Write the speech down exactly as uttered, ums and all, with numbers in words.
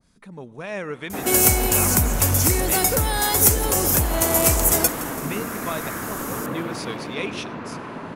become aware of images merely by the help of new associations.